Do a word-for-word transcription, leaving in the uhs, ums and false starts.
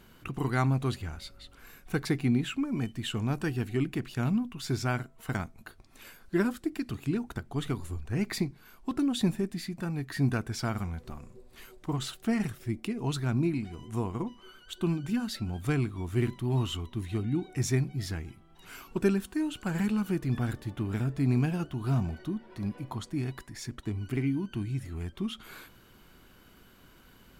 του προγράμματος «Γεια σας». Θα ξεκινήσουμε με τη σονάτα για βιολί και πιάνο του Σεζάρ Φρανκ. Γράφτηκε το χίλια οκτακόσια ογδόντα έξι όταν ο συνθέτης ήταν εξήντα τεσσάρων ετών. Προσφέρθηκε ως γαμήλιο δώρο στον διάσημο Βέλγο βιρτουόζο του βιολιού Εζέν Ιζαή. Ο τελευταίος παρέλαβε την παρτιτούρα την ημέρα του γάμου του, την εικοστή έκτη Σεπτεμβρίου του ίδιου έτους,